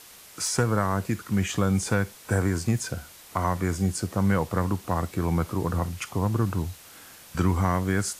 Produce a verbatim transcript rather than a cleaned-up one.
se vrátit k myšlence té věznice. A věznice tam je opravdu pár kilometrů od Havlíčkova Brodu. Druhá věc,